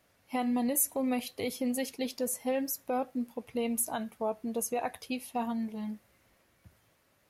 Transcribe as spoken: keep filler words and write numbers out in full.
Herrn Manisco möchte ich hinsichtlich des Helms-Burton-Problems antworten, dass wir aktiv verhandeln.